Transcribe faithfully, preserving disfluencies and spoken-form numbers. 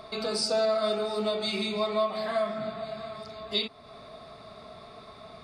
تساءلون به والأرحام